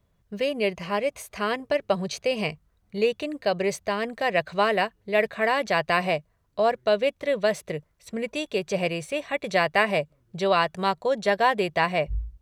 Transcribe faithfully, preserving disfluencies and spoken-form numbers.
वे निर्धारित स्थान पर पहुँचते हैं, लेकिन कब्रिस्तान का रखवाला लड़खड़ा जाता है, और पवित्र वस्त्र स्मृति के चेहरे से हट जाता है, जो आत्मा को जगा देता है।